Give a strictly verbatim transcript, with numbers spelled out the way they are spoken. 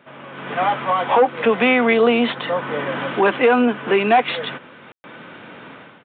hope to be released within the next